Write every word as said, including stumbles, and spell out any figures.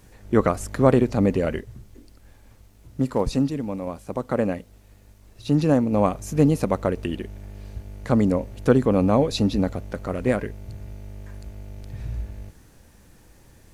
世が救われるためである。御子を信じる者は裁かれない。信じない者はすでに裁かれている。神の一人子の名を信じなかったからである。